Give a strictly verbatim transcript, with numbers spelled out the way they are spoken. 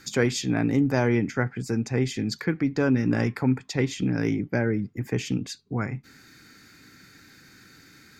demonstration and invariant representations could be done in a computationally very efficient way.